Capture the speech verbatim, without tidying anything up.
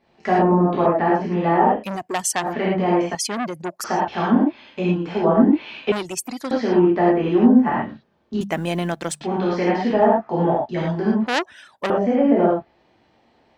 Cada uno tu altar similar en la plaza frente a la estación de Doksa-pyeong en Itaewon, en el distrito Seulita de Yongsan, y también en otros puntos de la ciudad como Yeongdeung-po o la sede de los